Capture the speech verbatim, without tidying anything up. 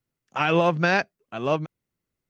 I love Matt. I love Matt.